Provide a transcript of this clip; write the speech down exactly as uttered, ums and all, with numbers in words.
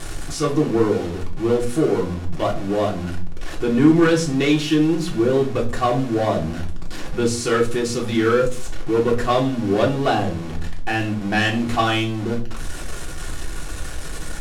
of the world will form but one. The numerous nations will become one. The surface of the earth will become one land, and mankind